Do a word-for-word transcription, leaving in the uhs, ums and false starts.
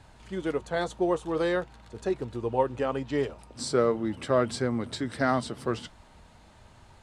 Fugitive task force were there to take him to the Martin County Jail. So we charged him with two counts of first